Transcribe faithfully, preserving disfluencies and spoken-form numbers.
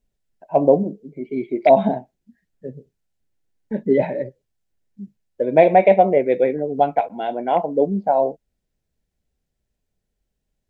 Không đúng thì thì, thì to. Dạ. Tại vì mấy mấy cái vấn đề về bảo hiểm nó cũng quan trọng mà mình nói không đúng sau.